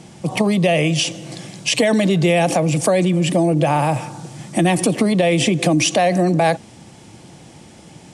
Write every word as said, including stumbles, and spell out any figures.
Three days, scared me to death. I was afraid he was going to die. And after three days, he'd come staggering back.